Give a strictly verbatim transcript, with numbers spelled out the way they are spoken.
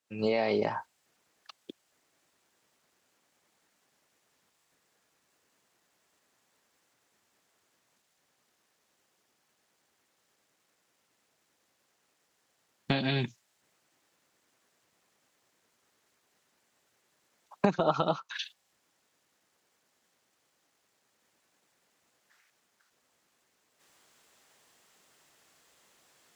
Iya iya. Mhm.